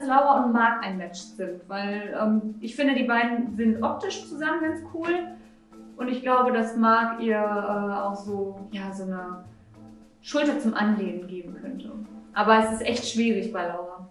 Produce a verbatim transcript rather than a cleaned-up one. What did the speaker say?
Laura und Marc ein Match sind, weil ähm, ich finde, die beiden sind optisch zusammen ganz cool und ich glaube, dass Marc ihr äh, auch so, ja, so eine Schulter zum Anlehnen geben könnte. Aber es ist echt schwierig bei Laura.